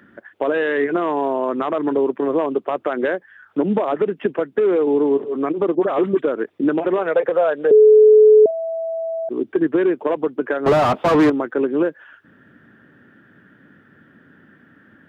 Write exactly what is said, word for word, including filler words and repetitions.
பழைய இனம் நாடாளுமன்ற உறுப்பினர்லாம் வந்து பார்த்தாங்க. ரொம்ப அதிர்ச்சி பட்டு ஒரு நண்பர் கூட அழுந்துட்டாரு. இந்த மாதிரி எல்லாம் நடக்குதா, இந்த இத்தனை பேர் கொலைப்பட்டிருக்காங்களா அசாவிய மக்களுக்கு